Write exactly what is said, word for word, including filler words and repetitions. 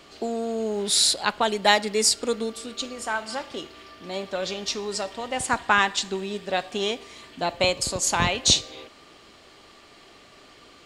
os, a qualidade desses produtos utilizados aqui, né? Então, a gente usa toda essa parte do Hidra T, da Pet Society,